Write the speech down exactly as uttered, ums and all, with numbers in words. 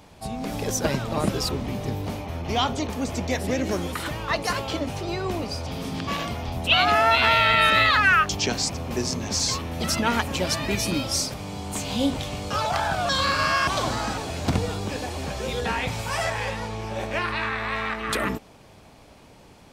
I guess I thought this would be different. The object was to get rid of her. I got confused. Yeah! It's just business. It's not just business. Take it. He likes it.